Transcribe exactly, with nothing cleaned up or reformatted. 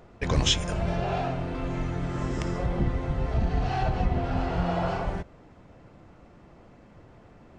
reconocido.